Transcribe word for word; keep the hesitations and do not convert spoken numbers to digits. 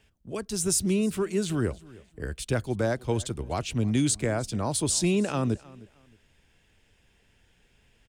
What does this mean for Israel? Eric Steckelbeck hosted the Watchman newscast and also seen on the